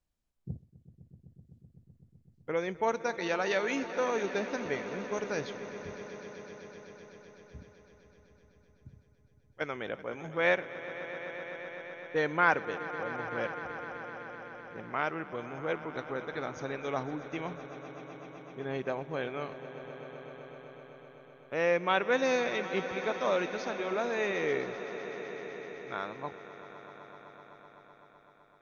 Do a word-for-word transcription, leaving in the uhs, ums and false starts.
Pero no importa que ya la haya visto y ustedes también, no importa eso. Bueno, mira, podemos ver de Marvel, podemos ver. De Marvel podemos ver porque acuérdate que están saliendo las últimas y necesitamos ponernos. Eh, Marvel eh, implica todo. Ahorita salió la de. Nada, no me